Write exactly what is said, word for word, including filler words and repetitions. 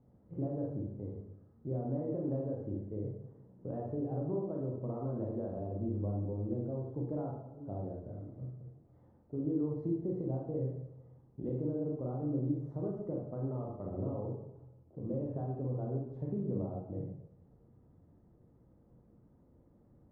लहजा सीखते हैं या अमेरिकन लहजा सीखते हैं, तो ऐसे ही अरबों का जो पुराना लहजा है अरबी ज़ुबान बोलने का, उसको किरात कहा जाता है आमतौर पर। तो ये लोग सीखते सिखाते हैं, लेकिन अगर कुरान मजीद समझ कर पढ़ना और पढ़ाना हो तो मेरे ख्याल के मुताबिक छठी जमात में